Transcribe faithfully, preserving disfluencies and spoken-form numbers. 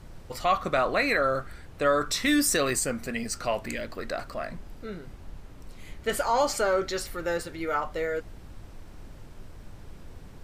we'll talk about later, there are two silly symphonies called The Ugly Duckling. Hmm. This also, just for those of you out there,